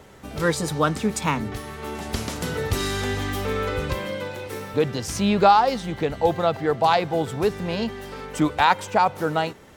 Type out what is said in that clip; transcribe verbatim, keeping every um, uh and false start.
verses one through ten. Good to see you guys. You can open up your Bibles with me to Acts chapter nineteen.